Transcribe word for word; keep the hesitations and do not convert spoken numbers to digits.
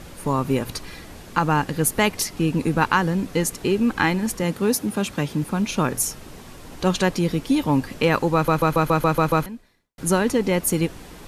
vorwirft. Aber Respekt gegenüber allen ist eben eines der größten Versprechen von Scholz. Doch statt die Regierung eher oberflächlich sollte der C D U